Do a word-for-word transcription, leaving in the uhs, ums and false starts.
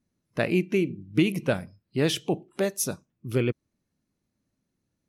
טעיתי ביג טיים, יש פה פצע, ול...